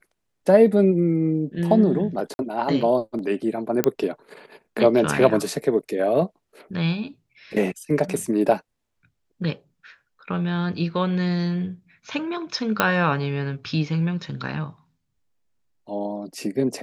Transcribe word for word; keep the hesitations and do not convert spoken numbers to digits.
짧은 턴으로 음. 맞췄나 네. 한번 내기를 한번 해볼게요. 그러면 네, 제가 먼저 시작해볼게요. 네. 네, 생각했습니다. 네. 그러면 이거는 생명체인가요? 아니면 비생명체인가요? 어, 지금 제